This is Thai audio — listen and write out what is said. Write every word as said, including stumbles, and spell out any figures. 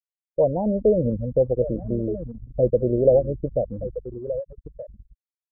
ก่อนหน้านี้ก็ยังเห็นทำตัวปกติดีใครจะไปรู้แล้วว่าเขาคิดแบบไหน